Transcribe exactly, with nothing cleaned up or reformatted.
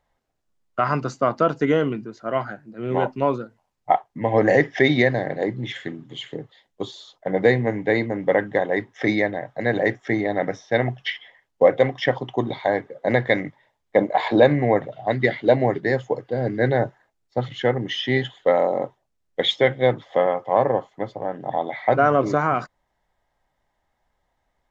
صح، انت استهترت جامد بصراحة يعني، ده من وجهة ما نظري. ما هو العيب فيا انا، العيب مش في مش في بص، انا دايما دايما برجع العيب فيا انا، انا العيب فيا انا، بس انا ما كنتش وقتها، ما كنتش هاخد كل حاجه. انا كان كان احلام ور... عندي احلام ورديه في وقتها ان انا اسافر شرم الشيخ، ف بشتغل، فاتعرف مثلا على لا انا حد. بصراحة